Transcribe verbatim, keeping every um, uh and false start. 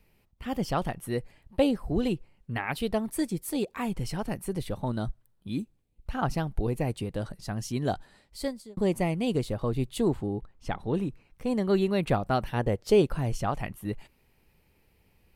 他的小毯子被狐狸拿去当自己最爱的小毯子的时候呢，咦，他好像不会再觉得很伤心了，甚至会在那个时候去祝福小狐狸可以能够因为找到他的这块小毯子